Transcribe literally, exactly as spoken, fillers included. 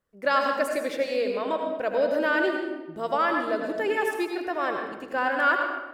ग्राहकस्य विषये मम प्रबोधनानि भवान् लघुतया स्वीकृतवान् इति कारणात्